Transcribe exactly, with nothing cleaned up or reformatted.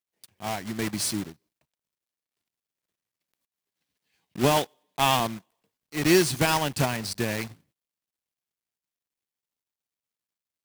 All right, you may be seated. Well, um, it is Valentine's Day.